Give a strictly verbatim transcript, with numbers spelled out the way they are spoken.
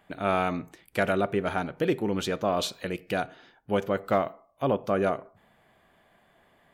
ää, käydään läpi vähän pelikuulumisia taas, eli voit vaikka aloittaa ja